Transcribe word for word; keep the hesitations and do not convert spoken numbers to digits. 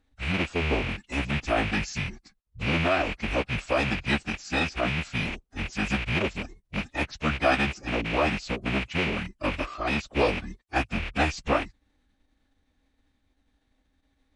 beautiful moment every time they see it. Blue Nile can help you find the gift that says how you feel and says it beautifully, with expert guidance and a wide assortment of jewelry of the highest quality at the best price.